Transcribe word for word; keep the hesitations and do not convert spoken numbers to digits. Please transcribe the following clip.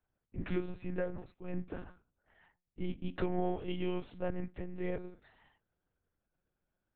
incluso sin darnos cuenta, y, y como ellos dan a entender